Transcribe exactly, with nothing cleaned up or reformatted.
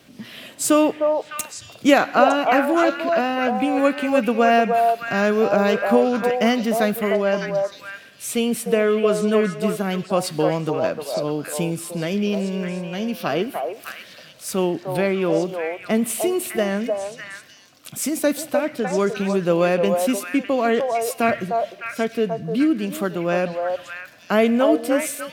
So, yeah, uh, I've worked, uh, been working with the web. I, I code and design for web since there was no design possible on the web. So since nineteen ninety-five, so very old. And since then, since I've started working with the web, and since people are start, started building for the web, I noticed